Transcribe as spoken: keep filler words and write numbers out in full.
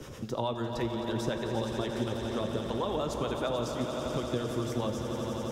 With Auburn taking their second loss, might feel like they dropped down below us, but if L S U took their first loss